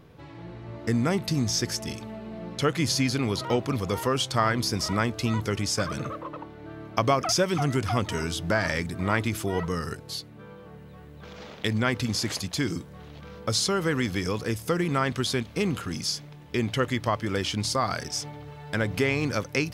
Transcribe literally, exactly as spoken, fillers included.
In nineteen sixty, turkey season was open for the first time since nineteen thirty-seven. About seven hundred hunters bagged ninety-four birds. In nineteen sixty-two, a survey revealed a thirty-nine percent increase in turkey population size and a gain of eight